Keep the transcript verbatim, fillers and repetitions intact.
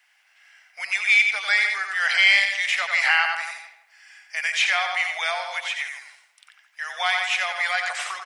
When you eat the labor of your hands, you shall be happy, and it shall be well with you. Your wife shall be like a fruit